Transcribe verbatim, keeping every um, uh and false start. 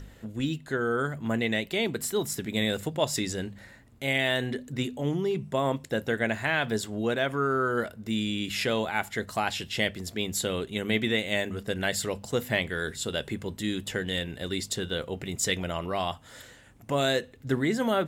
weaker Monday night game, but still it's the beginning of the football season. And the only bump that they're going to have is whatever the show after Clash of Champions means. So, you know, maybe they end with a nice little cliffhanger so that people do turn in at least to the opening segment on Raw. But the reason why